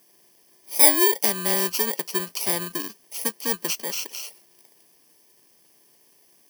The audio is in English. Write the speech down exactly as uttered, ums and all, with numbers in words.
Having and managing a team can be tricky businesses.